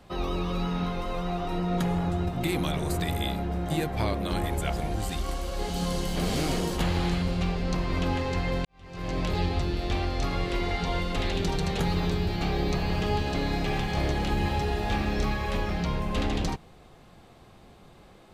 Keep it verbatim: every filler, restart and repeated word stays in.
GEMALOS punkt de, Ihr Partner in Sachen Musik.